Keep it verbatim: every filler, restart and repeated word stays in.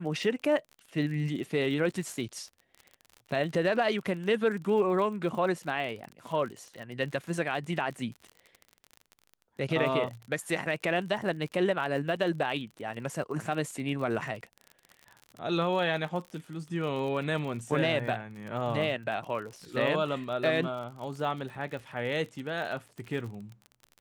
وشركه في ال في اليونايتد ستيتس. فانت ده بقى you can never go wrong خالص معاه يعني خالص يعني ده انت فلوسك عديد عديد ده كده اه كده. بس احنا الكلام ده احنا بنتكلم على المدى البعيد يعني مثلا قول خمس سنين ولا حاجه اللي هو يعني حط الفلوس دي وانام وانساها ونام بقى يعني اه نام بقى خالص اللي هو فاهم. لما آه، لما عاوز اعمل حاجه في حياتي بقى افتكرهم.